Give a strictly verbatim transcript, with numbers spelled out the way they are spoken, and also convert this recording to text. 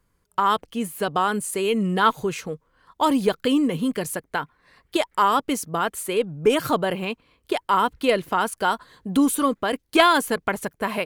آپ کی زبان سے ناخوش ہوں اور یقین نہیں کر سکتا کہ آپ اس بات سے بے خبر ہیں کہ آپ کے الفاظ کا دوسروں پر کیا اثر پڑ سکتا ہے۔